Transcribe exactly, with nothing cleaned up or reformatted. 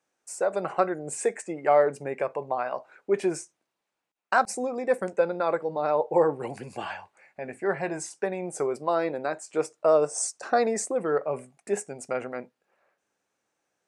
seven hundred sixty yards make up a mile, which is absolutely different than a nautical mile or a Roman mile. And if your head is spinning, so is mine, and that's just a tiny sliver of distance measurement.